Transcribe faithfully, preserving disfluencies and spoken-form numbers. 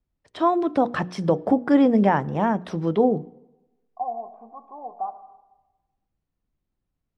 처음부터 같이 넣고 끓이는 게 아니야, 두부도? 어, 두부도 나,